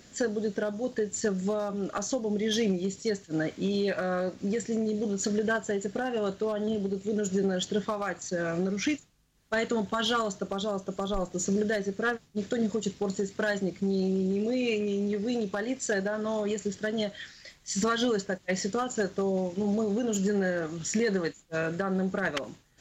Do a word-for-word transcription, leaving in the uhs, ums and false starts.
будет работать в особом режиме, естественно. И э, если не будут соблюдаться эти правила, то они будут вынуждены штрафовать э, нарушителей. Поэтому, пожалуйста, пожалуйста, пожалуйста, соблюдайте правила. Никто не хочет портить праздник, ни, ни мы, ни, ни вы, ни полиция, да, но если в стране сложилась такая ситуация, то ну, мы вынуждены следовать э, данным правилам.